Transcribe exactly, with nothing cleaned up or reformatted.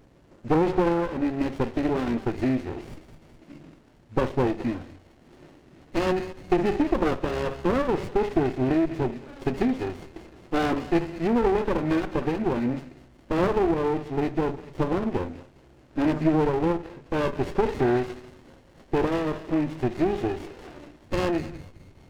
goes there and then makes a beeline for Jesus. Best way he can. And if you think about that, all the scriptures lead to, to Jesus. Um, if you were to look at a map of England, all the roads lead to, to London. And if you were to look at the scriptures, it all points to Jesus. And